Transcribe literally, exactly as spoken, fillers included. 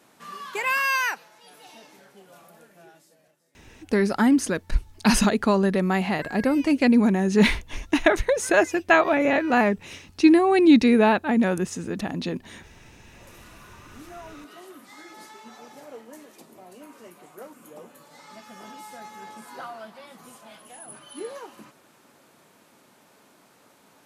Get up! There's I'm slip, as I call it in my head. I don't think anyone has ever says it that way out loud. Do you know when you do that? I know this is a tangent.